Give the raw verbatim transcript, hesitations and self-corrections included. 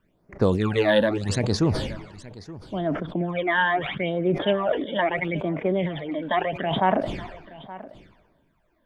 To geurea erabil dezakezu. Bueno, pues como bien has eh, dicho, la verdad que la intención es, es intentar retrasar